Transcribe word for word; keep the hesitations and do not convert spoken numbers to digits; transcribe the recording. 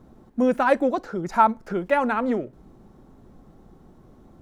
มือซ้ายกูก็ถือชามถือแก้วน้ำอยู่